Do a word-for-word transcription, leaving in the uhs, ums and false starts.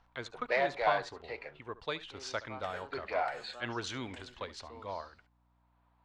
As quickly as possible, he replaced the second dial cover and resumed his place on guard.